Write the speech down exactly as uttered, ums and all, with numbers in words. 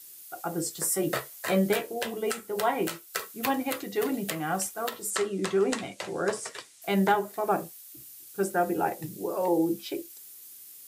for others to see. And that will lead the way. You won't have to do anything else. They'll just see you doing that, Taurus, and they'll follow. Because they'll be like, whoa, check,